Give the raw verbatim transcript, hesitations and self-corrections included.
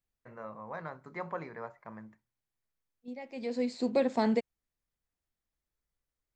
Cuando- bueno, en tu tiempo libre, básicamente. Mira que yo soy súper fan